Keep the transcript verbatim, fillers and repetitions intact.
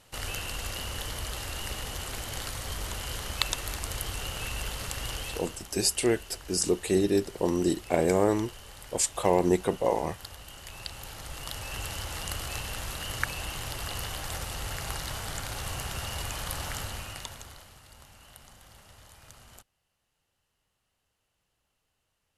Of the district is located on the island of Car Nicobar.